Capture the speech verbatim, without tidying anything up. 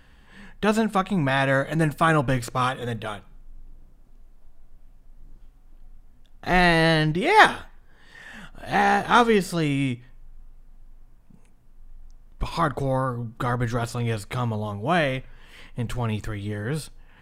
Doesn't fucking matter. And then final big spot and then done. And yeah. Uh, obviously, hardcore garbage wrestling has come a long way in twenty-three years.